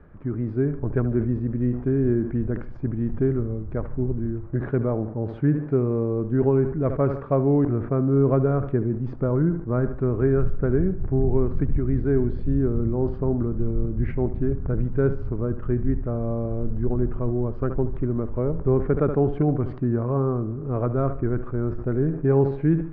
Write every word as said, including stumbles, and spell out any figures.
sécurisé en termes de visibilité et puis d'accessibilité, le carrefour du, du Cré-Baron. Ensuite, euh, durant les, la phase travaux, le fameux radar qui avait disparu va être réinstallé pour euh, sécuriser aussi euh, l'ensemble du chantier. La vitesse va être réduite à, durant les travaux à cinquante kilomètres heure. Donc faites attention parce qu'il y aura un, un radar qui va être réinstallé. Et ensuite,